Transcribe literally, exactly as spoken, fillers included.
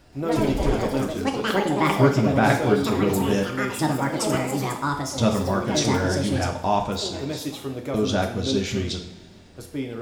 No, working backwards a little bit. To other markets where you have office. To other markets where you have office. Those acquisitions.